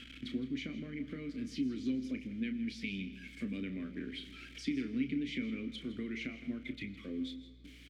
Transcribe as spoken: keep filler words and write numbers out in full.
work with Shop Marketing Pros and see results like you've never seen from other marketers. See their link in the show notes or go to Shop Marketing Pros